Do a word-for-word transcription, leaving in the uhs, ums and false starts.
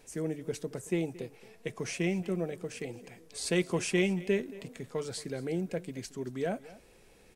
di questo paziente è cosciente o non è cosciente? Se è cosciente, di che cosa si lamenta, che disturbi ha?